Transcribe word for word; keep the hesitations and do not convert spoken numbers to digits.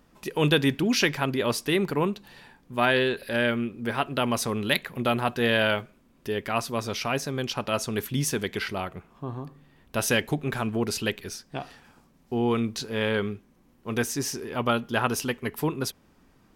die, unter die Dusche kann die aus dem Grund, weil ähm, wir hatten da mal so ein Leck und dann hat der, der Gaswasser-Scheiße-Mensch hat da so eine Fliese weggeschlagen, aha. dass er gucken kann, wo das Leck ist. Ja. Und, ähm, und das ist, aber er hat das Leck nicht gefunden, das